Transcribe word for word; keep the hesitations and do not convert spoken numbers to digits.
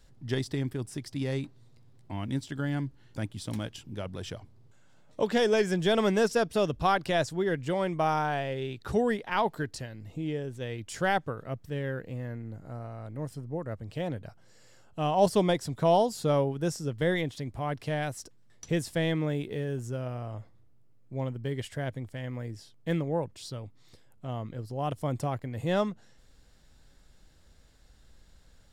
J Stanfield sixty-eight on Instagram. Thank you so much. God bless y'all. Okay, ladies and gentlemen, this episode of the podcast, we are joined by Corey Alkerton. He is a trapper up there in uh, north of the border, up in Canada. Uh, also makes some calls, so this is a very interesting podcast. His family is uh, one of the biggest trapping families in the world, so um, it was a lot of fun talking to him.